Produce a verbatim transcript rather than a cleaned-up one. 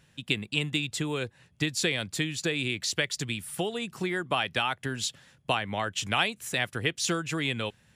In Indy, Tua did say on Tuesday he expects to be fully cleared by doctors by March ninth after hip surgery in November.